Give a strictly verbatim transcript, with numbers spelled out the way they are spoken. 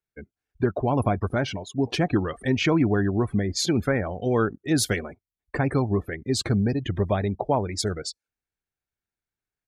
Their qualified professionals will check your roof and show you where your roof may soon fail or is failing. Kaiko Roofing is committed to providing quality service.